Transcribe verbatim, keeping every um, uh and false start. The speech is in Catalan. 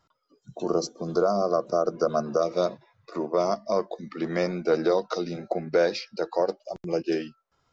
Correspondrà a la part demandada provar el compliment d'allò que li incumbeix d'acord amb la llei.